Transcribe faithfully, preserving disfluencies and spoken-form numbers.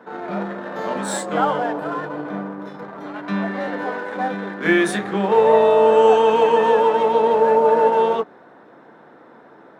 of snow. Is it cold?